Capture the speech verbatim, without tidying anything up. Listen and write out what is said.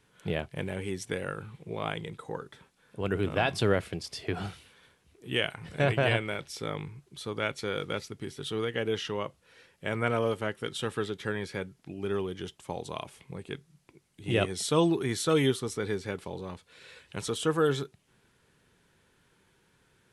Yeah. And now he's there lying in court. I wonder who um, that's a reference to. Yeah. And again, that's um. So that's a that's the piece there. So that guy does show up, and then I love the fact that Surfer's attorney's head literally just falls off. Like it, he yep. is so he's so useless that his head falls off, and so Surfer's